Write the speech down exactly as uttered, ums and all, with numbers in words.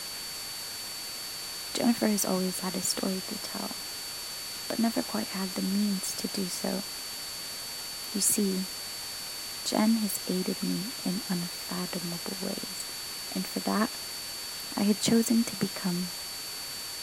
Jennifer has always had a story to tell, but never quite had the means to do so. You see, Jen has aided me in unfathomable ways, and for that, I had chosen to become